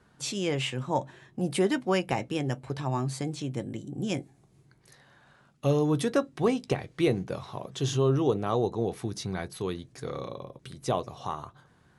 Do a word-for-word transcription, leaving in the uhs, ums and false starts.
企业的时候，你绝对不会改变的葡萄王生技的理念？呃，我觉得不会改变的哈，就是说，如果拿我跟我父亲来做一个比较的话，